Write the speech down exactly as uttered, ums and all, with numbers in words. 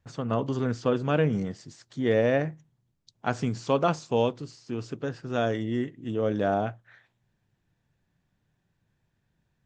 Nacional dos Lençóis Maranhenses, que é, assim, só das fotos, se você pesquisar aí e olhar,